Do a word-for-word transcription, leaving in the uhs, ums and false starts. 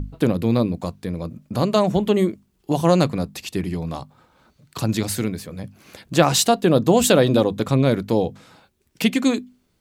っていうのはどうなるのかっていうのがだんだん本当に分からなくなってきているような感じがするんですよね。じゃあ明日っていうのはどうしたらいいんだろうって考えると結局